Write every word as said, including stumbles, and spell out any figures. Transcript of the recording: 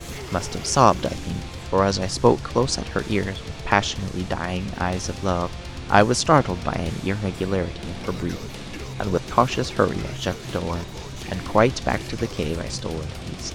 must have sobbed at me, for as I spoke close at her ears with passionately dying eyes of love, I was startled by an irregularity in her breathing, and with cautious hurry I shut the door, and quite back to the cave I stole in haste.